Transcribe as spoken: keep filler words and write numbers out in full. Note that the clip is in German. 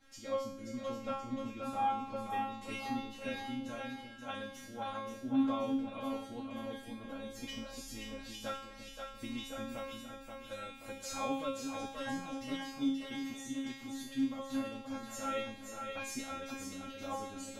die aus dem Bühnenturm nach unten gefahren kommen, wenn die Technik hinter einem Vorhang umbaut und auf der Vorbühne findet eine Zwischenszene statt, finde ich einfach äh, verzaubert. Also kann die Technik, Requisite, Kostümabteilung kann zeigen, was sie alles können. Ich glaube, das